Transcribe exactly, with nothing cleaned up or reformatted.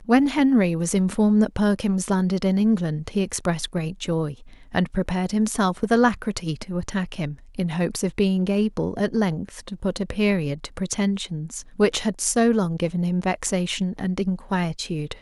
When Henry was informed that Perkins landed in England, he expressed great joy, and prepared himself with alacrity to attack him, in hopes of being able at length to put a period to pretensions which had so long given him vexation and inquietude.